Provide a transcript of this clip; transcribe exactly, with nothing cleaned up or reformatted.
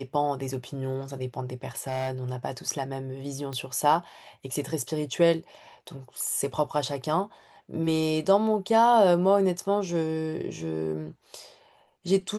dépend des opinions, ça dépend des personnes, on n'a pas tous la même vision sur ça et que c'est très spirituel, donc c'est propre à chacun. Mais dans mon cas, heu, moi honnêtement, je je j'ai